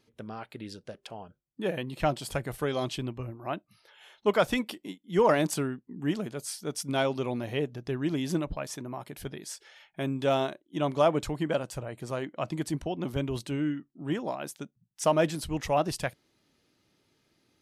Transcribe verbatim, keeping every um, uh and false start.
the market is at that time. Yeah, and you can't just take a free lunch in the boom, right? Look, I think your answer really, that's that's nailed it on the head, that there really isn't a place in the market for this. And, uh, you know, I'm glad we're talking about it today because I, I think it's important that vendors do realize that some agents will try this tactic.